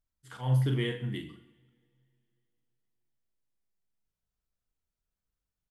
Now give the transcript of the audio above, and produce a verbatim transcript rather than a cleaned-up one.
Kanzler werden will.